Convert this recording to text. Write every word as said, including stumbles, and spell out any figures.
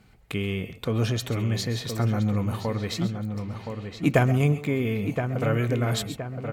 que todos estos meses están dando lo mejor de sí y también que a través de las